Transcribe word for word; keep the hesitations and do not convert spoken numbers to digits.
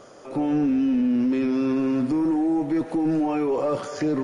من ذنوبكم ويؤخر